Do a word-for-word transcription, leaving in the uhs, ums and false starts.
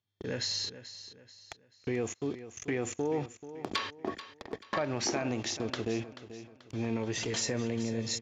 Yes. Three or four. Three or four. Quite more standing still to do. And then obviously assembling it and